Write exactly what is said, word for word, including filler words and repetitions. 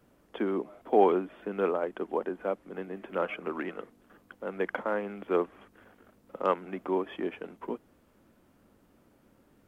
to pause in the light of what is happening in the international arena and the kinds of um, negotiation pro-